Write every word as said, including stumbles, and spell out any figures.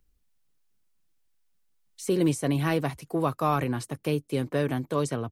Silmissäni häivähti kuva Kaarinasta keittiön pöydän toisella